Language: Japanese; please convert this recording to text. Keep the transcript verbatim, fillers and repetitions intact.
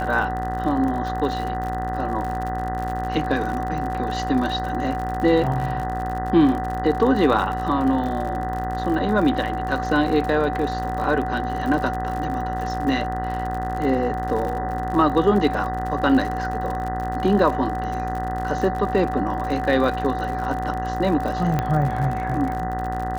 からあの少しあの英会話の勉強をしてましたね。で、うん、で当時はあのそんな今みたいにたくさん英会話教室とかある感じじゃなかったんで、まだですね、えーとまあ、ご存知か分かんないですけど、リンガフォンっていうカセットテープの英会話教材があったんですね、昔。はいはいはいはい。